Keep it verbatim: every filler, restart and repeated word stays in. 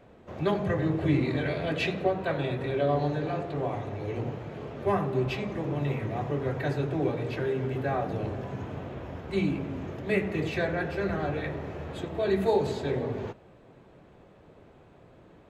Non proprio qui, era a cinquanta metri, eravamo nell'altro angolo, quando ci proponeva, proprio a casa tua che ci avevi invitato, di metterci a ragionare su quali fossero